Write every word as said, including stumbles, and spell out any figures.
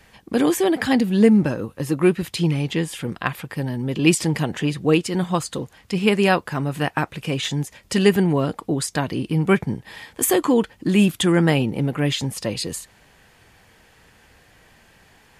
but also in a kind of limbo as a group of teenagers from African and Middle Eastern countries wait in a hostel to hear the outcome of their applications to live and work or study in Britain, the so-called leave to remain immigration status.